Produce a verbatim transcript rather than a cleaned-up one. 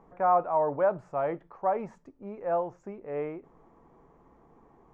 Check out our website, Christ E L C A